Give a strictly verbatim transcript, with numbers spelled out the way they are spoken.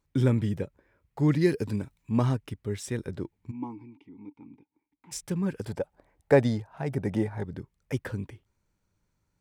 ꯂꯝꯕꯤꯗ ꯀꯨꯔꯤꯌꯔ ꯑꯗꯨꯅ ꯃꯍꯥꯛꯀꯤ ꯄꯥꯔꯁꯦꯜ ꯑꯗꯨ ꯃꯥꯡꯍꯟꯈꯤꯕ ꯃꯇꯝꯗ ꯀꯁꯇꯃꯔ ꯑꯗꯨꯗ ꯀꯔꯤ ꯍꯥꯏꯒꯗꯒꯦ ꯍꯥꯏꯕꯗꯨ ꯑꯩ ꯈꯪꯗꯦ꯫